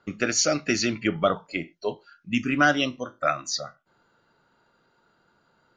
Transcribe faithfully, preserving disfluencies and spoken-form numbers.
Interessante esempio barocchetto di primaria importanza.